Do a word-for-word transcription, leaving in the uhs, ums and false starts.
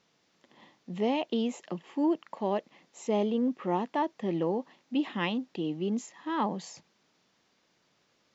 there is a food court selling Prata Telur behind Devin's house.